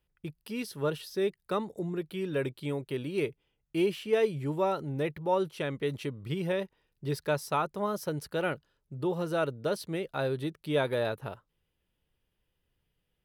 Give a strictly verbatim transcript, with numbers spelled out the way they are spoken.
इक्कीस वर्ष से कम उम्र की लड़कियों के लिए एशियाई युवा नेटबॉल चैम्पियनशिप भी है, जिसका सातवां संस्करण दो हजार दस में आयोजित किया गया था।